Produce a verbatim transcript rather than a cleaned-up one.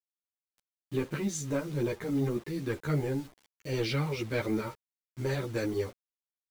Le président de la communauté de communes est Georges Bernat, maire d'Amions.